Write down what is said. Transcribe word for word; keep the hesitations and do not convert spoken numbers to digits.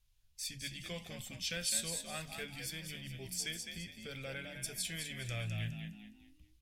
Si dedicò con successo anche al disegno di bozzetti per la realizzazione di medaglie.